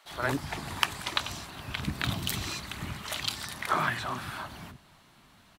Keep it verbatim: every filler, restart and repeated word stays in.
Right. Right off.